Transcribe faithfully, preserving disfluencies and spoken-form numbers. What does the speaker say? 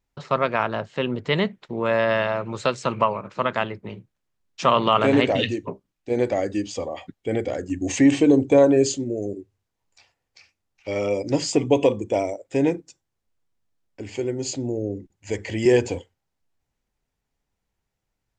اتفرج على فيلم تينت ومسلسل باور، اتفرج على الاثنين ان شاء الله على تنت نهاية عجيب. الاسبوع. تنت عجيب صراحة، تنت عجيب. وفي فيلم تاني اسمه آه نفس البطل بتاع تنت. الفيلم اسمه ذا كرييتر.